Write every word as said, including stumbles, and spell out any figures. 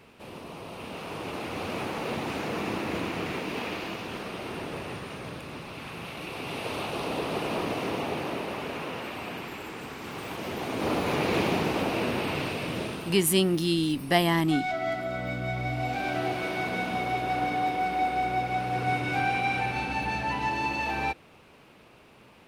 گزنگی بەیانی.